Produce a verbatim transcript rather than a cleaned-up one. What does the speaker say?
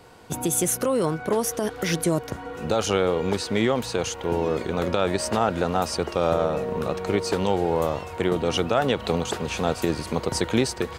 Вместе с сестрой он просто ждет. Даже мы смеемся, что иногда весна для нас – это открытие нового периода ожидания, потому что начинают ездить мотоциклисты.